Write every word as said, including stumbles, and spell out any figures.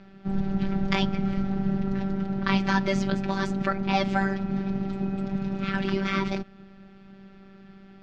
I... I thought this was lost forever. How do you have it?